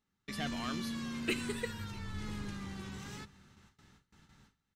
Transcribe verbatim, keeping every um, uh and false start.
Have arms?